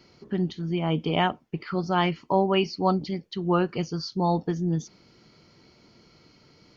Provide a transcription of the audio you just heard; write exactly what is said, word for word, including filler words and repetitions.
open to the idea because I've always wanted to work as a small business.